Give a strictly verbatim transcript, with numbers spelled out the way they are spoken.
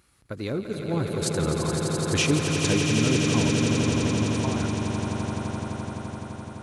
But the ogre's wife was still alive, for she had taken no part in the fire.